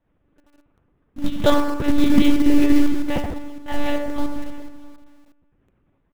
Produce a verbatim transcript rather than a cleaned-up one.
Dans